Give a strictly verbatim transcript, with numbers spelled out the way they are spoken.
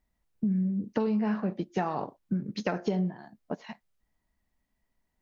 嗯，都应该会比较嗯比较艰难，我猜。